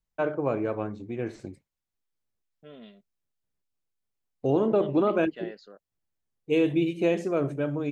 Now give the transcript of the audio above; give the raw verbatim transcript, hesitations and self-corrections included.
şarkı var yabancı bilirsin. Hmm. Onun da Onun buna bir benzer hikayesi var. evet bir hikayesi varmış. Ben bunu